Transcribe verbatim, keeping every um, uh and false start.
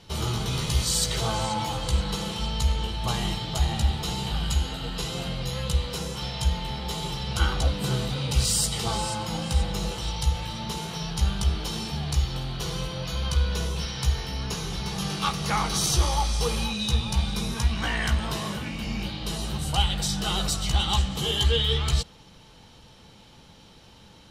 Got shortwave memory, Frank Snugs, Count Baby.